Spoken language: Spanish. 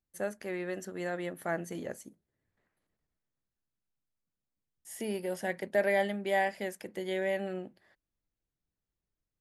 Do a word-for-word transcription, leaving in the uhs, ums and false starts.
esas que viven su vida bien fancy y así. Sí, o sea, que te regalen viajes, que te lleven,